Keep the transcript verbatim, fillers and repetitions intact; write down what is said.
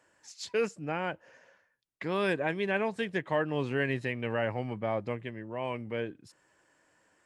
It's just not good. I mean, I don't think the Cardinals are anything to write home about. Don't get me wrong, but